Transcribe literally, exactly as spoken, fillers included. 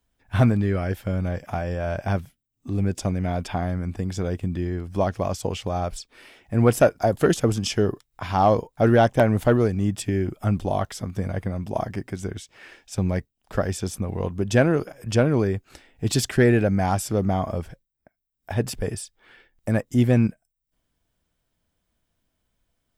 on the new iPhone, I, I uh, have limits on the amount of time and things that I can do. I've blocked a lot of social apps. And what's that? At first, I wasn't sure how I'd react to that. And if I really need to unblock something, I can unblock it because there's some like crisis in the world. But generally, generally, it just created a massive amount of headspace. And even